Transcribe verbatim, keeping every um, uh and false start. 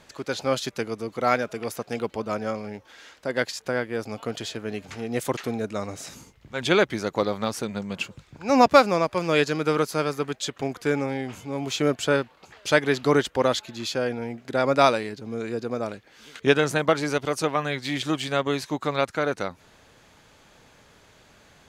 skuteczności tego dogrania, tego ostatniego podania. No i tak, jak, tak jak jest, no, kończy się wynik nie, niefortunnie dla nas. Będzie lepiej, zakładam, w następnym meczu. No na pewno, na pewno jedziemy do Wrocławia zdobyć trzy punkty, no i no, musimy prze, przegryźć gorycz porażki dzisiaj, no i gramy dalej, jedziemy, jedziemy dalej. Jeden z najbardziej zapracowanych dziś ludzi na boisku, Konrad Kareta.